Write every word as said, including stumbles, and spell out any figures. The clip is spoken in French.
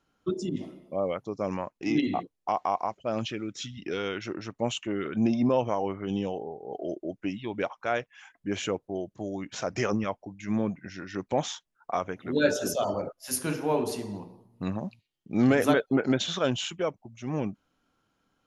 Totti. Ouais, ouais, totalement. Et a- Oui. a- a- après Ancelotti, euh, je, je pense que Neymar va revenir au, au- au pays, au Bercail, bien sûr, pour, pour sa dernière Coupe du Monde, je, je pense, avec le Ouais, c'est Brésil. ça, ouais. C'est ce que je vois aussi, moi. Mhm. Mais, mais, mais, Exactement. mais ce sera une superbe Coupe du Monde.